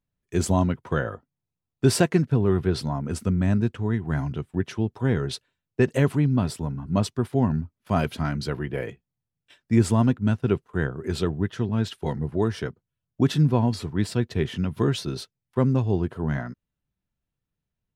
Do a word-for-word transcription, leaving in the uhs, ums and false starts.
Islamic prayer. The second pillar of Islam is the mandatory round of ritual prayers that every Muslim must perform five times every day. The Islamic method of prayer is a ritualized form of worship, which involves the recitation of verses from the Holy Quran.